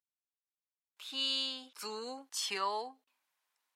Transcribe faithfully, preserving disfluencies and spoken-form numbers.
踢足球